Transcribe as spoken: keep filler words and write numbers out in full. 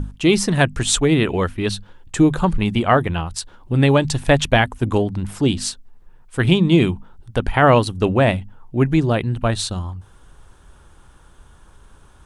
Jason had persuaded Orpheus to accompany the Argonauts when they went to fetch back the Golden Fleece, for he knew that the perils of the way would be lightened by song.